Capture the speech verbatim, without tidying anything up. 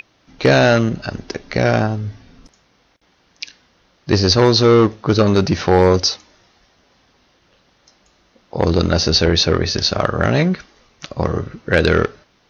can and the can. This is also good on the default. All the necessary services are running, or rather